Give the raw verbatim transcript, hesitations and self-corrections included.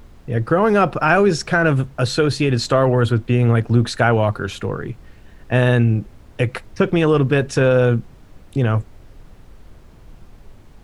Yeah, growing up, I always kind of associated Star Wars with being like Luke Skywalker's story. And it took me a little bit to, you know,